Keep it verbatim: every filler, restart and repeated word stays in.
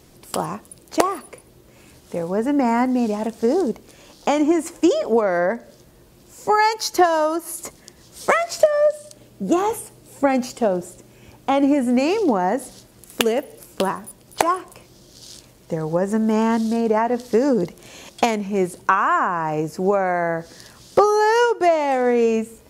Flapjack. There was a man made out of food, and his feet were French toast. French toast. Yes, French toast. And his name was Flip Flap Jack. There was a man made out of food, and his eyes were blueberries.